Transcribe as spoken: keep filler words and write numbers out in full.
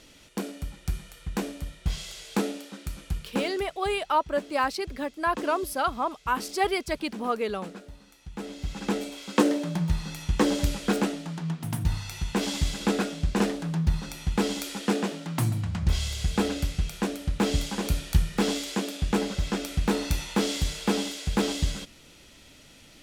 खेलमे ओहि अप्रत्याशित घटनाक्रमसँ हम आश्चर्यचकित भऽ गेलहुँ।